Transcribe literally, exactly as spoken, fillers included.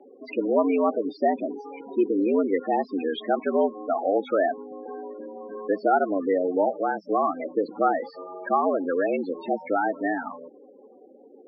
can warm you up in seconds, keeping you and your passengers comfortable the whole trip. This automobile won't last long at this price. Call and arrange a test drive now.